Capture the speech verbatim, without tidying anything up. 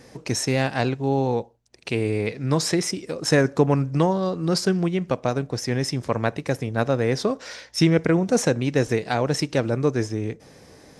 que sea algo que no sé si, o sea, como no, no estoy muy empapado en cuestiones informáticas ni nada de eso, si me preguntas a mí desde, ahora sí que hablando desde